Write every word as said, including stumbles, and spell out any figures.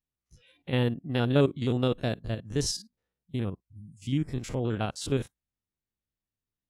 And now note, you'll note that, that this, you know, view controller.swift